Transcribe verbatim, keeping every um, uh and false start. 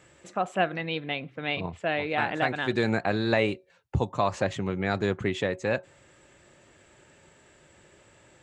It's past seven in the evening for me. Oh, so well, yeah, thanks, eleven. Thanks for doing a late podcast session with me. I do appreciate it.